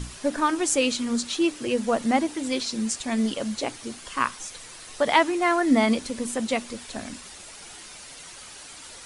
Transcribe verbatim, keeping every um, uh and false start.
Her conversation was chiefly of what metaphysicians term the objective cast, but every now and then it took a subjective turn.